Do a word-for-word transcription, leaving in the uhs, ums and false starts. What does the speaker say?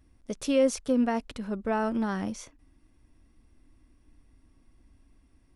The tears came back to her brown eyes.